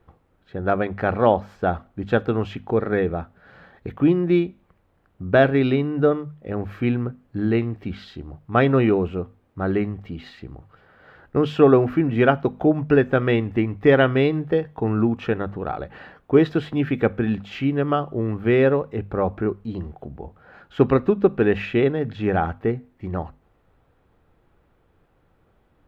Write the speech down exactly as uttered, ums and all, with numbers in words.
si andava in carrozza, di certo non si correva, e quindi Barry Lyndon è un film lentissimo, mai noioso, ma lentissimo. Non solo, è un film girato completamente, interamente con luce naturale. Questo significa per il cinema un vero e proprio incubo, soprattutto per le scene girate di notte.